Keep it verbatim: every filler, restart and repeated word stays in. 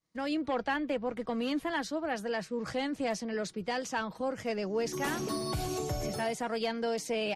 No importante porque comienzan las obras de las urgencias en el Hospital San Jorge de Huesca. Se está desarrollando ese